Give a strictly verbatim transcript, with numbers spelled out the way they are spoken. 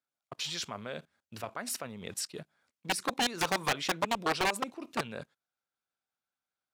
A przecież mamy dwa państwa niemieckie. Biskupi zachowywali się, jakby nie było żelaznej kurtyny.